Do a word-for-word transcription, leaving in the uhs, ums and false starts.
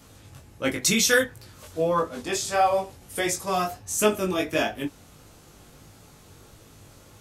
like a t-shirt or a dish towel, face cloth, something like that. And